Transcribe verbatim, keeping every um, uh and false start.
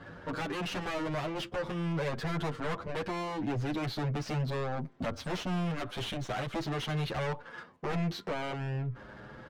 Und gerade eben schon mal nochmal angesprochen, Alternative Rock, Metal, ihr seht euch so ein bisschen so dazwischen, habt verschiedenste Einflüsse wahrscheinlich auch und ähm,